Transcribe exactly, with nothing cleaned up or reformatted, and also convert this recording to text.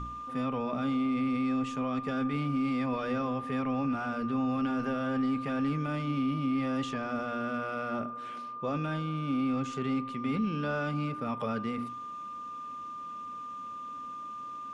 أن يشرك به ويغفر ما دون ذلك لمن يشاء ومن يشرك بالله فقد افترى